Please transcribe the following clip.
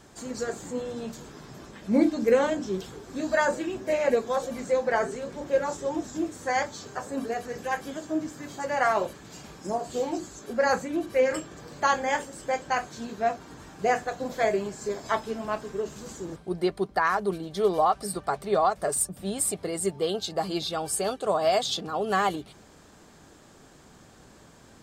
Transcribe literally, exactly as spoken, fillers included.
Sido assim, muito grande, e o Brasil inteiro, eu posso dizer o Brasil, porque nós somos vinte e sete Assembleias Legislativas com o Distrito Federal. Nós somos, o Brasil inteiro está nessa expectativa desta conferência aqui no Mato Grosso do Sul. O deputado Lídio Lopes do Patriotas, vice-presidente da região Centro-Oeste na Unali,